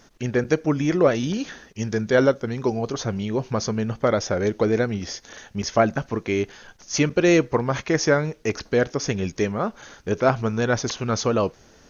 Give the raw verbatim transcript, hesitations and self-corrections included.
Intenté pulirlo ahí, intenté hablar también con otros amigos, más o menos para saber cuáles eran mis, mis faltas, porque siempre, por más que sean expertos en el tema, de todas maneras es una sola opinión.